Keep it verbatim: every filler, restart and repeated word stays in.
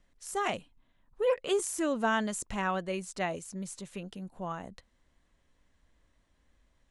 Say, where is Sylvanus Power these days? Mister Fink inquired.